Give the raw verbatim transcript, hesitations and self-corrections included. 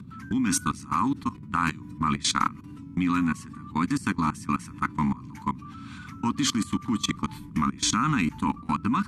Umjesto za auto daju mališanu. Milena se također saglasila sa takvom odlukom. Otišli su kući kod mališana i to odmah,